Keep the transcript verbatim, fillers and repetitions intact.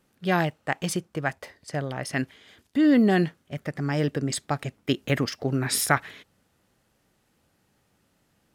ja että esittivät sellaisen pyynnön, että tämä elpymispaketti eduskunnassa